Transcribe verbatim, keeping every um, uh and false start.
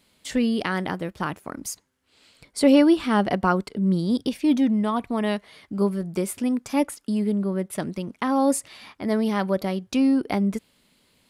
Tree, and other platforms. So here we have about me. If you do not want to go with this link text, you can go with something else. And then we have what I do, and this